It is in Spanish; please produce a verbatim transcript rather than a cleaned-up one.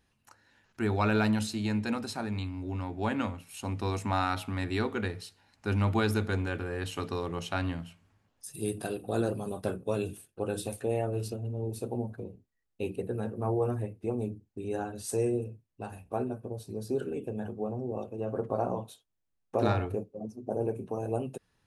Pero igual el año siguiente no te sale ninguno bueno, son todos más mediocres. Entonces no puedes depender de eso todos los años. Sí, tal cual, hermano, tal cual. Por eso es que a veces uno dice como que hay que tener una buena gestión y cuidarse las espaldas, por así decirlo, y tener buenos jugadores ya preparados para Claro. que puedan sacar el equipo adelante.